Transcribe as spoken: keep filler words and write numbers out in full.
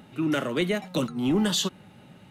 una robella con ni una sola...